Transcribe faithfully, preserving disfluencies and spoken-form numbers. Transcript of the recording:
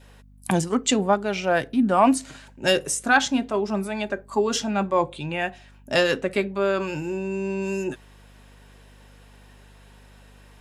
Zwróćcie uwagę, że idąc, strasznie to urządzenie tak kołysze na boki, nie? Tak jakby...